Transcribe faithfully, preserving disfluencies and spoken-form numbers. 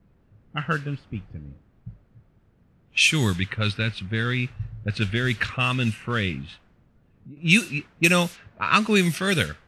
I heard them speak to me. Sure, because that's very that's a very common phrase. You you know, I'll go even further.